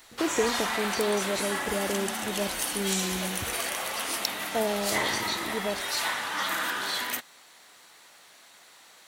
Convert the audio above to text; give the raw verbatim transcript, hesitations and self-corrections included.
In quel senso appunto vorrei creare diversi, eh, diversi